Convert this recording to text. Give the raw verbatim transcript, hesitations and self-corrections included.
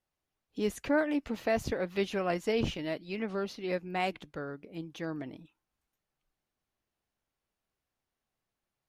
He is currently Professor of Visualization at University of Magdeburg in Germany.